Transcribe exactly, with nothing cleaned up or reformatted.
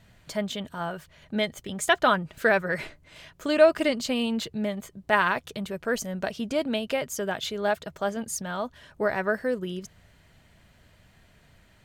tension of Minth being stepped on forever. Pluto couldn't change Minth back into a person, but he did make it so that she left a pleasant smell wherever her leaves